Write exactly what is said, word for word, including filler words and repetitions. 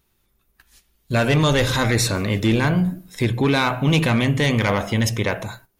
La demo de Harrison y Dylan circula únicamente en grabaciones pirata.